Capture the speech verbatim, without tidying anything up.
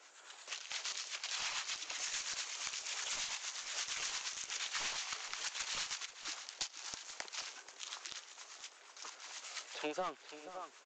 정상, 정상.